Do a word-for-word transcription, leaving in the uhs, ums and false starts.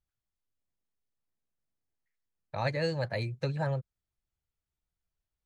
Có chứ, mà tại tôi với Văn